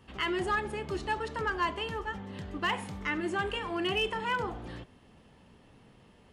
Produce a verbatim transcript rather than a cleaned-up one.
Amazon से कुछ ना कुछ तो मंगाता ही होगा, बस अमेज़ॉन के ओनर ही तो है वो।